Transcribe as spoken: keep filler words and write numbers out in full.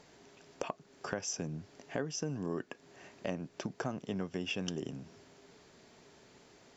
Park Crescent Harrison Road and Tukang Innovation Lane